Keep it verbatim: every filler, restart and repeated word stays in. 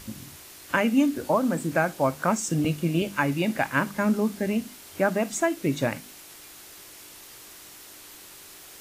आई V M पे और मज़ेदार पॉडकास्ट सुनने के लिए आई वी एम का ऐप डाउनलोड करें या वेबसाइट पे जाएं।